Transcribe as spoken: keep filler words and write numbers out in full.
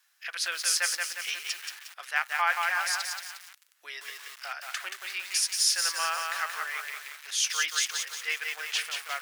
episode seventy-eight of that podcast with uh, Twin Peaks Cinema covering the Straight Story, the David Lynch film about